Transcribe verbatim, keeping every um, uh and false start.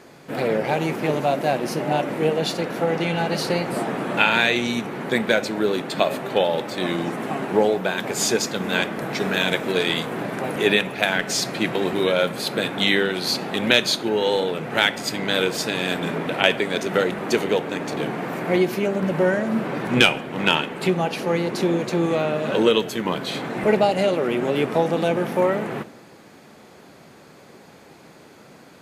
How do you feel about that? Is it not realistic for the United States? I think that's a really tough call to roll back a system that dramatically. It impacts people who have spent years in med school and practicing medicine, and I think that's a very difficult thing to do. Are you feeling the burn? No, I'm not. Too much for you? Too, too, uh... A little too much. What about Hillary? Will you pull the lever for her?